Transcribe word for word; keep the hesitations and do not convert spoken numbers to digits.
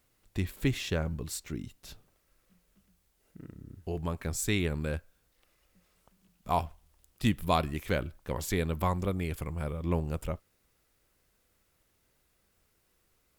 till Fishamble Street. Mm. Och man kan se henne, ja, typ varje kväll kan man se henne vandra ner för de här långa trapporna.